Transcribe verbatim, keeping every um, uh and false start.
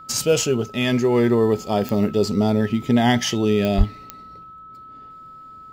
especially with Android or with iPhone, it doesn't matter. You can actually uh,